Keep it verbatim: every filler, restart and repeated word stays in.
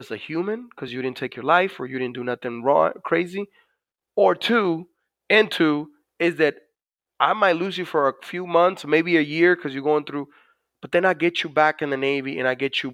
as a human because you didn't take your life or you didn't do nothing wrong, crazy. Or two, and two, is that I might lose you for a few months, maybe a year because you're going through, but then I get you back in the Navy and I get you